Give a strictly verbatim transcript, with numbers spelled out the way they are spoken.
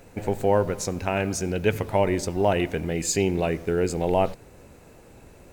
thankful for, but sometimes in the difficulties of life, it may seem like there isn't a lot